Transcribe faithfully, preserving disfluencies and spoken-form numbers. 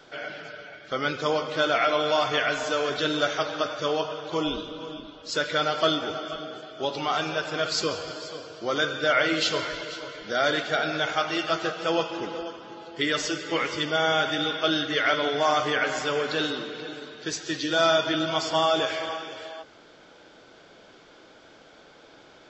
فمن توكل على الله عز وجل حق التوكل سكن قلبه واطمأنت نفسه ولذ عيشه، ذلك أن حقيقة التوكل هي صدق اعتماد القلب على الله عز وجل في استجلاب المصالح